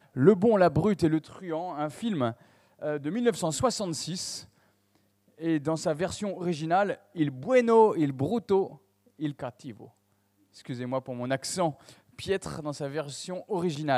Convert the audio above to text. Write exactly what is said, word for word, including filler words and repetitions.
Le bon, la brute et le truand, un film euh, de mille neuf cent soixante-six. Et dans sa version originale, il bueno, il bruto, il cattivo. Excusez-moi pour mon accent piètre dans sa version originale.